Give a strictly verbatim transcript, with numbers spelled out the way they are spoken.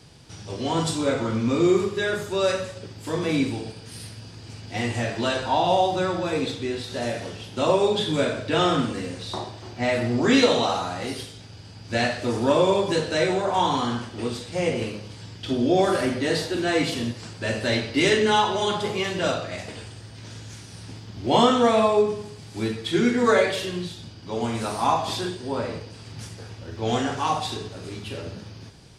The ones who have removed their foot from evil and have let all their ways be established. Those who have done this have realized that the road that they were on was heading toward a destination that they did not want to end up at. One road with two directions going the opposite way. They're going the opposite of each other.